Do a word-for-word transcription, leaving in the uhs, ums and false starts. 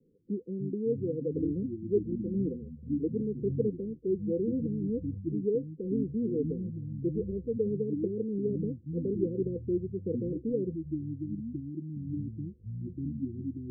कि एनडीए जो है गठबंधन ये जीत नहीं रहा, लेकिन मैं सोच रहा हूँ कोई जरूरी नहीं है कि ये सही ही हो जाए, क्योंकि ऐसे दो हजार चार में हुआ था, अटल बिहारी वाजपेयी जी की सरकार थी और